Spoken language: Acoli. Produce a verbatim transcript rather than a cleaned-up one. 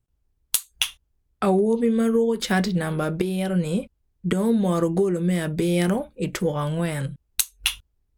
Awobi ma ruko cati namba abiro ni dong omoto golo me abiro i tuk angwen.